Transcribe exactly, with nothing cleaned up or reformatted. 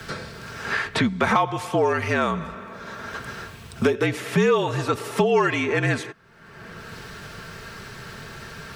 to bow before him. They, they feel his authority and his